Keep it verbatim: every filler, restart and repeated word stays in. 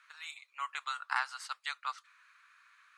notable as a subject of